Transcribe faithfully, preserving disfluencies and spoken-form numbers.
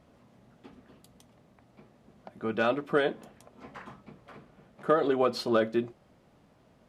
I go down to print. Currently what's selected